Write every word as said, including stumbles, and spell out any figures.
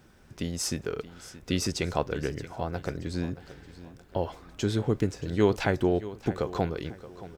第一次的第一次监考的人员的话，那可能就是哦，就是会变成又太多不可控的因